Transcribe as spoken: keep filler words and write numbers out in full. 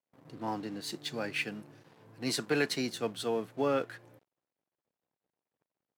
demanding the situation, and his ability to absorb work